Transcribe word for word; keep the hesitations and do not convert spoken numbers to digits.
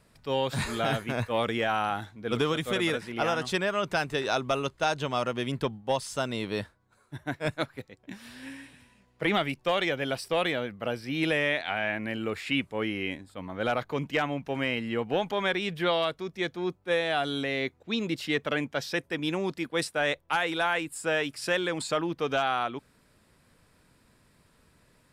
sulla vittoria dello Lo devo riferire brasiliano. Allora, ce n'erano tanti al ballottaggio, ma avrebbe vinto Bossa Neve. Ok. Prima vittoria della storia del Brasile eh, nello sci, poi insomma ve la raccontiamo un po' meglio. Buon pomeriggio a tutti e tutte, alle quindici e trentasette minuti, questa è Highlights X L, un saluto da Luca.